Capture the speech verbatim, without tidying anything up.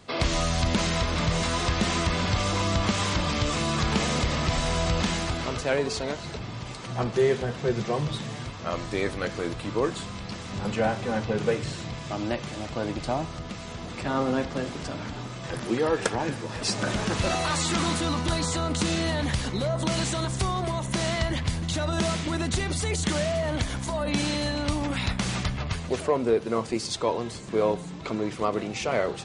I'm Terry, the singer. I'm Dave, and I play the drums. I'm Dave, and I play the keyboards. I'm Jack, and I play the bass. I'm Nick, and I play the guitar. Cam, and I play the guitar. And we are Drive Boys. I struggle till the place sunk in. Love letters on the phone more thin. Covered up with a gypsy screen for you. We're from the, the north east of Scotland. We all come really from Aberdeenshire, which